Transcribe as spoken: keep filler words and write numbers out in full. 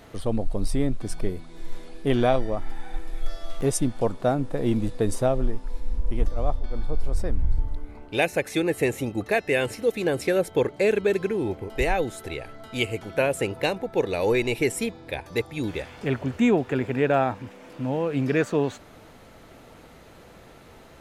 Somos conscientes que el agua es importante e indispensable en el trabajo que nosotros hacemos. Las acciones en Cincucate han sido financiadas por Erber Group de Austria y ejecutadas en campo por la O N G Sipca de Piura. El cultivo que le genera, ¿no?, ingresos